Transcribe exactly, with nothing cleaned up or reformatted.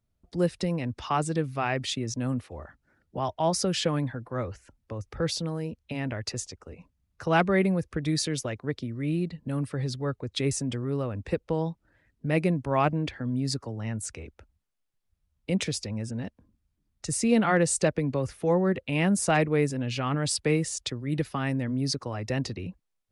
uplifting and positive vibe she is known for, while also showing her growth, both personally and artistically. Collaborating with producers like Ricky Reed, known for his work with Jason Derulo and Pitbull, Megan broadened her musical landscape. Interesting, isn't it? To see an artist stepping both forward and sideways in a genre space to redefine their musical identity.